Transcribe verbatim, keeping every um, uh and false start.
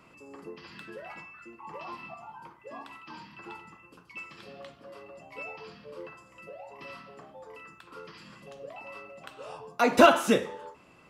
I touched it!